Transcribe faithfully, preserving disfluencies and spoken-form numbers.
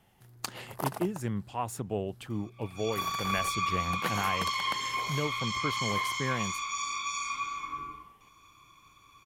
It is impossible to avoid the messaging, and I know from personal experience